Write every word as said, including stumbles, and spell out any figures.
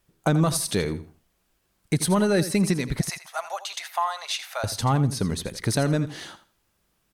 I must do. It's, it's one of those things, isn't it? Because it, and what do you define as your first time in some respects? Because I remember